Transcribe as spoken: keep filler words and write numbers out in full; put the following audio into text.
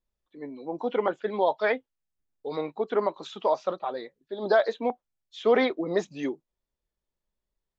منه من كتر ما الفيلم واقعي ومن كتر ما قصته اثرت عليا. الفيلم ده اسمه سوري وميس ديو.